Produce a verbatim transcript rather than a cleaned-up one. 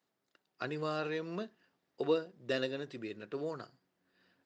අනිවාර්යයෙන්ම ඔබ දැනගෙන තිබෙන්නට ඕන.